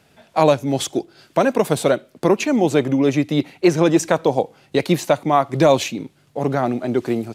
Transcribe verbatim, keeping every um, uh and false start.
ale v mozku. Pane profesore, proč je mozek důležitý i z hlediska toho, jaký vztah má k dalším orgánům endokrinního